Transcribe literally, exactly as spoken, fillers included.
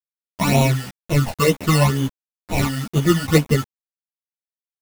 um, and spoke to him. Um, it didn't take them